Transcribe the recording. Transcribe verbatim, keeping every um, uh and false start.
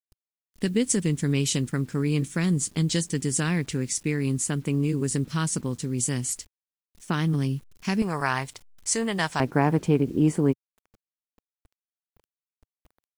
The bits of information from Korean friends and just a desire to experience something new was impossible to resist. Finally, having arrived, soon enough I gravitated easily